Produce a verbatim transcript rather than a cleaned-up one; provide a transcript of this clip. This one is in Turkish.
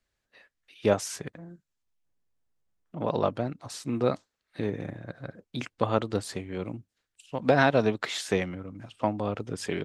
Yaz. Valla ben aslında eee ilkbaharı da seviyorum. Son, ben herhalde bir kışı sevmiyorum ya. Sonbaharı da seviyorum.